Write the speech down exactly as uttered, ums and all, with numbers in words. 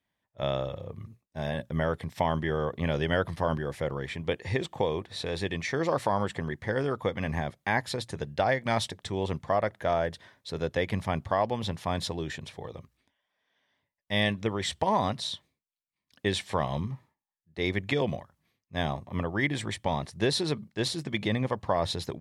um, uh, American Farm Bureau, you know, the American Farm Bureau Federation. But his quote says, it ensures our farmers can repair their equipment and have access to the diagnostic tools and product guides so that they can find problems and find solutions for them. And the response is from David Gilmour. Now, I'm going to read his response. This is a this is the beginning of a process that